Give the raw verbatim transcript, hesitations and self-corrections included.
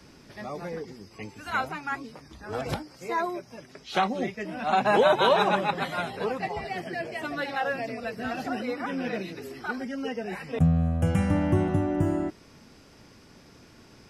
Shahu Shahu